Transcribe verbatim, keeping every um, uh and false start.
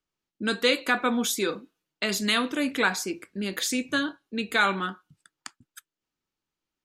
No té cap emoció, és neutre i clàssic, ni excita ni calma.